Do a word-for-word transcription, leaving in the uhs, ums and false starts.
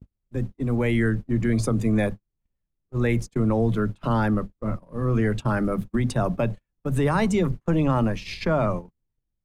that in a way you're you're doing something that relates to an older time, or uh, earlier time of retail. But but the idea of putting on a show